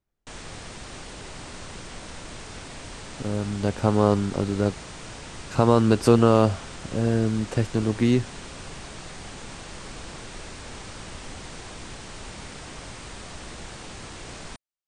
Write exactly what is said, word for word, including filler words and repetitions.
Ähm, da kann man, also da kann man mit so einer ähm, Technologie